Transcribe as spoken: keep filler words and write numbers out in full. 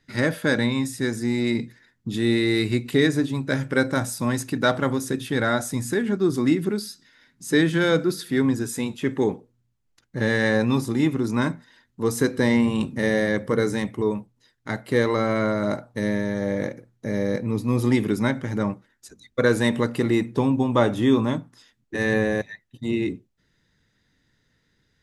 referências e de riqueza de interpretações que dá para você tirar, assim, seja dos livros, seja dos filmes, assim, tipo, é, nos livros, né? Você tem, é, por exemplo, aquela, é, é, nos, nos livros, né? Perdão. Você tem, por exemplo, aquele Tom Bombadil, né? É, que